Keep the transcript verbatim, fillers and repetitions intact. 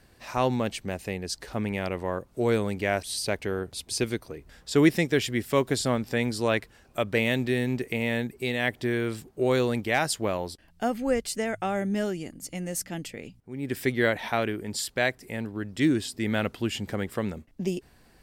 how much methane is coming out of our oil and gas sector specifically. So we think there should be focus on things like abandoned and inactive oil and gas wells, of which there are millions in this country. We need to figure out how to inspect and reduce the amount of pollution coming from them. The